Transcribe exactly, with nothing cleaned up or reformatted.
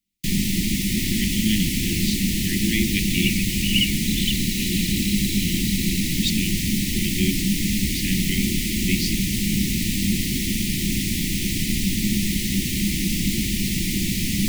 Gregory Whitney.